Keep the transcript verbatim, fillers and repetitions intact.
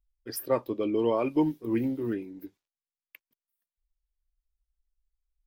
Estratto dal loro album "Ring Ring".